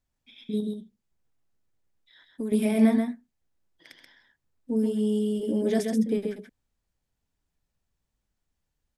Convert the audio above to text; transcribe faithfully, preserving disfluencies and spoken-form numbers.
في وريهانة و... وجاستن بيبر.